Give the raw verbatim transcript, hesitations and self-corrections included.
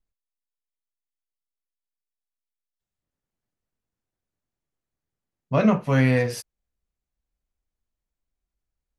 Bueno, pues